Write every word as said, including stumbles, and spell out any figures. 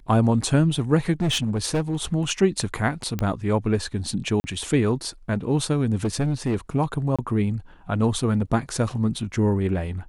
I am on terms of recognition with several small streets of cats about the obelisk in St George's Fields, and also in the vicinity of Clerkenwell Green, and also in the back settlements of Drury Lane.